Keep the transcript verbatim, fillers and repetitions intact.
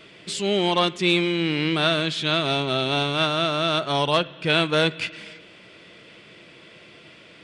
صورة ما شاء ركبك